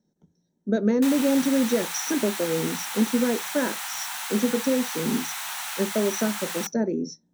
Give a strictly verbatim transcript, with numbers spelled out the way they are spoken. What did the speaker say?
But men began to reject simple things and to write tracts, interpretations, and philosophical studies.